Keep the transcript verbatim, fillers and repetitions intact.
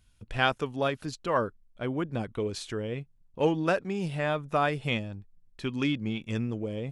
The path of life is dark, I would not go astray. Oh, let me have thy hand to lead me in the way.